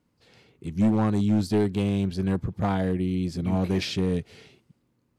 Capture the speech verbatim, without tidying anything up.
If you want to use their games and their proprieties and all this shit,